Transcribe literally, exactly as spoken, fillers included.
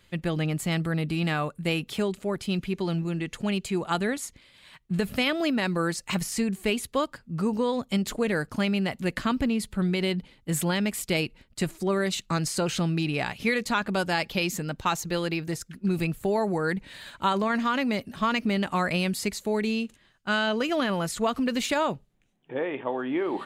building in San Bernardino. They killed fourteen people and wounded twenty-two others. The family members have sued Facebook, Google, and Twitter, claiming that the companies permitted Islamic State to flourish on social media. Here to talk about that case and the possibility of this moving forward, uh, Lauren Honigman, Honigman, our A M six forty uh, legal analyst. Welcome to the show. Hey, how are you?